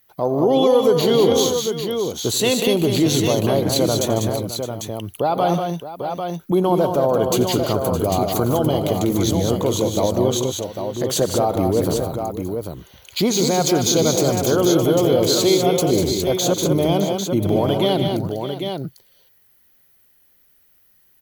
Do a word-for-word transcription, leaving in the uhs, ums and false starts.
a ruler of the Jews. The same came to Jesus by night and said unto him, Rabbi, Rabbi, we know that thou art a teacher come from God, for no man can do these miracles that thou doest, except God be with him. Jesus answered and said unto him, Verily, verily, I say unto thee, except a man be born again,